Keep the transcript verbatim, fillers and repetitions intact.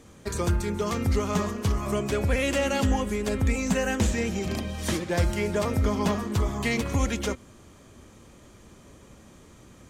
Something don't drop from the way that I'm moving and things that I'm saying. Feel like king don't come, king through the chop.